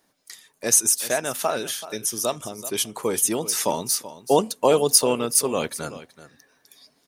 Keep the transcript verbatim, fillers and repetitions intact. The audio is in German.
Es ist ferner falsch, den Zusammenhang zwischen Kohäsionsfonds und Eurozone zu leugnen.